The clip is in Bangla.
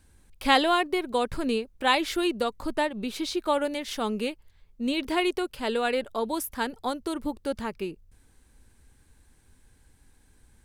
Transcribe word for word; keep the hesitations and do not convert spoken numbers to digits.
খেলোয়াড়দের গঠনে প্রায়শই দক্ষতার বিশেষীকরণের সঙ্গে নির্ধারিত খেলোয়াড়ের অবস্থান অন্তর্ভুক্ত থাকে।